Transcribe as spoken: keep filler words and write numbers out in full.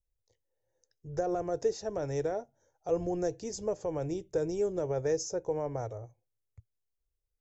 De la mateixa manera, el monaquisme femení tenia una abadessa com a mare.